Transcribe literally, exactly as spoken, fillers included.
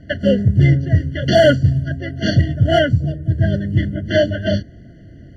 The D Js get worse. I think I need a hearse. Up and down and keep it feeling up.